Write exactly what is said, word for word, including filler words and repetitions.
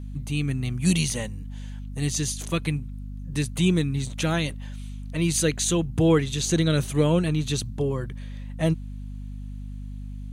demon named Urizen, and it's just fucking this demon. He's giant, and he's like so bored. He's just sitting on a throne, and he's just bored, and